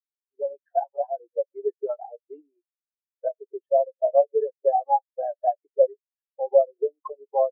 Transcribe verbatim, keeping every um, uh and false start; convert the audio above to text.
یک صحنه حرکتی بسیار عظیمی و به کشور فرا گرفته. اما تعطیل داریم مبارزه میکنیم با